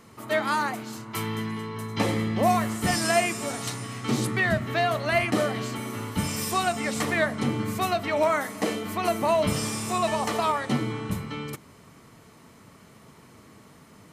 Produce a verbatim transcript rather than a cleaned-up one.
their eyes. Lord, send laborers, Spirit-filled laborers, full of your Spirit, full of your word, full of boldness, full of authority.